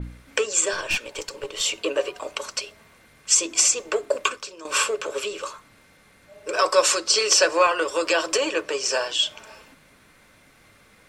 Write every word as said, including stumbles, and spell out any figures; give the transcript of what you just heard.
paysage m'était tombé dessus et m'avait emporté. C'est, c'est beaucoup plus qu'il n'en faut pour vivre. Mais encore faut-il savoir le regarder, le paysage.